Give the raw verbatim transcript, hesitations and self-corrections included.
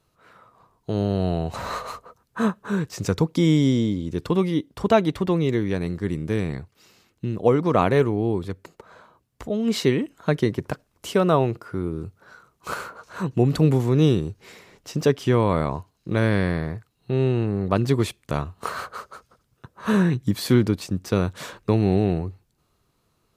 어, 진짜 토끼, 이제 토독이, 토닥이 토동이를 위한 앵글인데, 음, 얼굴 아래로 이제 뽕실하게 이렇게 딱 튀어나온 그, 몸통 부분이 진짜 귀여워요. 네. 음, 만지고 싶다. 입술도 진짜 너무